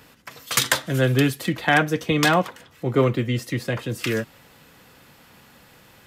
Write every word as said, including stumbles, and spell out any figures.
And then these two tabs that came out will go into these two sections here.